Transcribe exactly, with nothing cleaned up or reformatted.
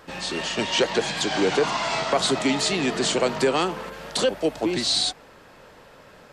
C'est Jacques Lafitte secoue la tête parce qu'ici il était sur un terrain très propice.